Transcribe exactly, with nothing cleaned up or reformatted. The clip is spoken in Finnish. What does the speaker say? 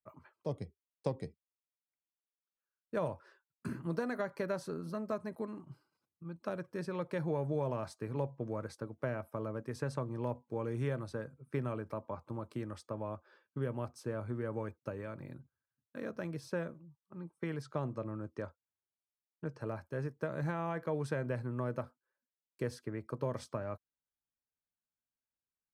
Toki, toki. Joo, mutta ennen kaikkea tässä sanotaan, että niin kun, me taidettiin silloin kehua vuolaasti loppuvuodesta, kun P F L veti sesongin loppu, oli hieno se finaalitapahtuma, kiinnostavaa, hyviä matseja, hyviä voittajia, niin ja jotenkin se on niin fiilis kantanut nyt ja nyt he lähtee sitten, he on aika usein tehnyt noita keskiviikko-torstajaa